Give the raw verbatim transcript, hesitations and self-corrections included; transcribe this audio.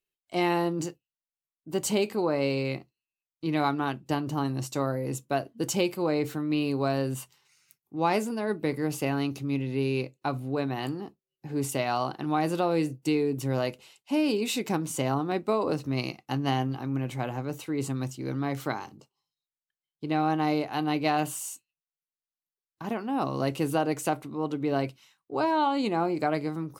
And the takeaway, you know, I'm not done telling the stories, but the takeaway for me was, why isn't there a bigger sailing community of women who sail? And why is it always dudes who are like, hey, you should come sail on my boat with me. And then I'm going to try to have a threesome with you and my friend. You know, and I, and I guess, I don't know, like, is that acceptable to be like, well, you know, you got to give them